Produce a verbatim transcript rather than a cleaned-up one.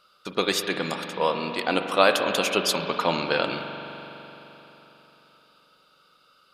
Berichte gemacht worden, die eine breite Unterstützung bekommen werden.